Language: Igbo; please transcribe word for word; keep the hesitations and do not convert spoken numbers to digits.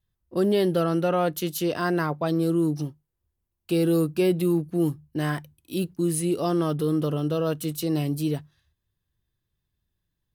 onye ndọrọndọrọ ọchịchị a na-akwanyere ùgwù kere òkè dị ukwuu na ikpụzi ọnọdụ ndọrọndọrọ ọchịchị Naịjirịa.